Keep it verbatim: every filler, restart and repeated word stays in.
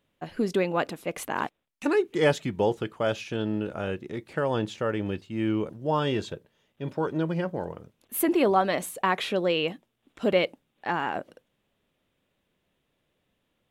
who's doing what to fix that. Can I ask you both a question? Uh, Caroline, starting with you, why is it important that we have more women? Cynthia Lummis actually put it uh,